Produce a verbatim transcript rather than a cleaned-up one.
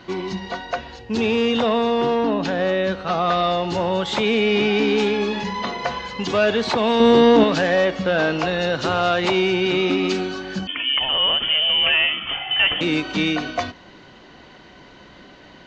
मीलों है खामोशी, बरसों है तन्हाई की